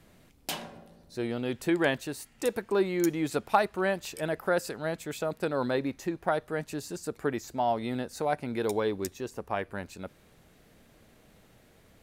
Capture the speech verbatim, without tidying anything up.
So you'll need two wrenches. Typically you would use a pipe wrench and a crescent wrench or something, or maybe two pipe wrenches. This is a pretty small unit, so I can get away with just a pipe wrench and a